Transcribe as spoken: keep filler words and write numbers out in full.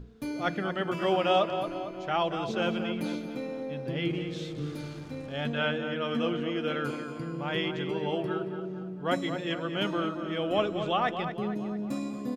I can remember growing up, child of the seventies, in the eighties, and uh, you know, those of you that are my age and a little older, recognize and remember, you know, what it was like. And